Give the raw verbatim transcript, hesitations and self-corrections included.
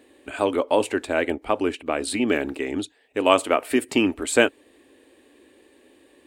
Helge Ostertag and published by Z-Man Games, it lost about fifteen percent.